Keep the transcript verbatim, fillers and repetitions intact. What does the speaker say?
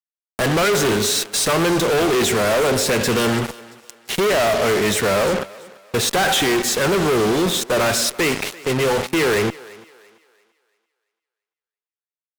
And Moses summoned all Israel and said to them, Hear, O Israel, the statutes and the rules that I speak in your hearing